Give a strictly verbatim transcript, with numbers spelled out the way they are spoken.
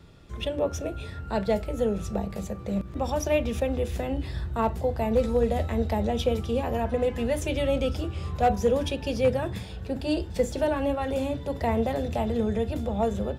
Description box में आप जाके ज़रूर से बाय कर सकते हैं। बहुत सारे डिफरेंट डिफरेंट आपको candle holder and candle share की है। अगर आपने मेरी प्रीवियस वीडियो नहीं देखी तो आप ज़रूर चेक कीजिएगा, क्योंकि फेस्टिवल आने वाले हैं तो कैंडल एंड कैंडल होल्डर की बहुत ज़रूरत